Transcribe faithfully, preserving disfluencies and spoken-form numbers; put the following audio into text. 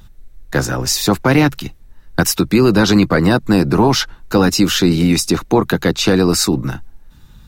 Казалось, все в порядке. Отступила даже непонятная дрожь, колотившая ее с тех пор, как отчалило судно.